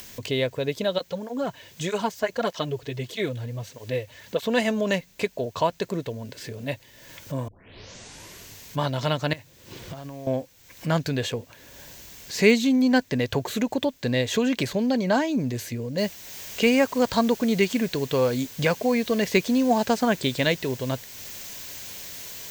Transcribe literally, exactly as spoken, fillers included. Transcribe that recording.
契約ができなかったものがじゅうはっさいから単独でできるようになりますので、だその辺もね結構変わってくると思うんですよね。うん、まあなかなかねあのなんて言うんでしょう、成人になってね得することってね正直そんなにないんですよね。契約が単独にできるってことは逆を言うとね責任を果たさなきゃいけないってことになって